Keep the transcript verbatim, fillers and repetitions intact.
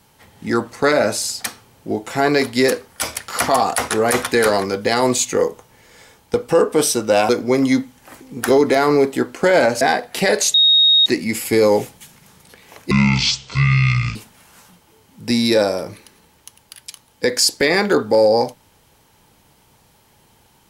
your press will kind of get caught right there on the downstroke. The purpose of that, that when you go down with your press, that catch that you feel is the, the uh, expander ball